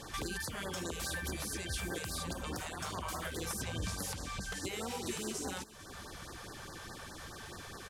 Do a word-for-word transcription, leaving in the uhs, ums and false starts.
determination through situation, no matter how hard it seems. There will be some